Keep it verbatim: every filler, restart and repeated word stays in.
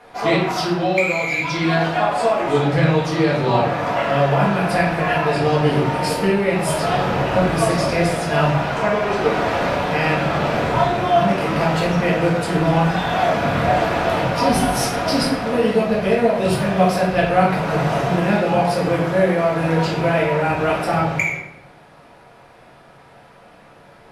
Gates reward Argentina with a penalty at line. Uh, Juan Martin Fernandez will be experienced over six tests now. And I think he can't just be a bit too long. Just, just really got the better of the Springboks at that ruck. We know the Boks have worked very hard with Richie Gray around ruck time.